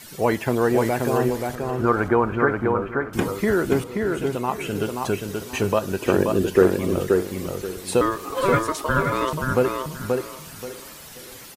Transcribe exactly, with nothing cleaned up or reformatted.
While you turn the radio, While back, on, radio back on, in order to go into straight go into straight mode. Here, there's here, there's an option to, to, to push a button to turn it into straight mode. So, so but it, but it,